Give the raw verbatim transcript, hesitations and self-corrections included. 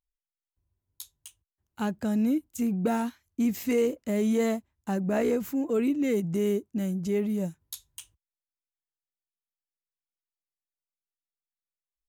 Àkànní ti gba ife ẹ̀yẹ àgbáyé fún orílẹ̀-èdè Nàìjíríà.